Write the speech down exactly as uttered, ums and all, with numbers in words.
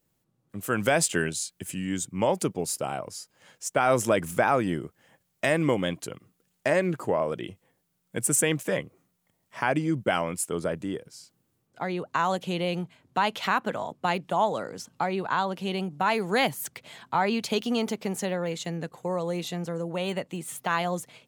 And for investors, if you use multiple styles, styles like value and momentum and quality, it's the same thing. How do you balance those ideas? Are you allocating by capital, by dollars? Are you allocating by risk? Are you taking into consideration the correlations or the way that these styles